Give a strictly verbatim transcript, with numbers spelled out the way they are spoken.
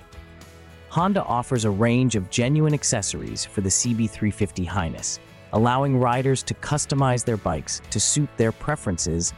Honda offers a range of genuine accessories for the C B three fifty Highness, allowing riders to customize their bikes to suit their preferences